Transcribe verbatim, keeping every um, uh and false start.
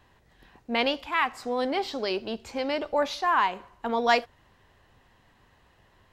Many cats will initially be timid or shy and will like